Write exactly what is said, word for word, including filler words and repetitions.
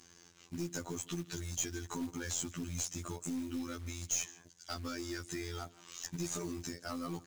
ditta costruttrice del complesso turistico Indura Beach a Baia Tela, di fronte alla località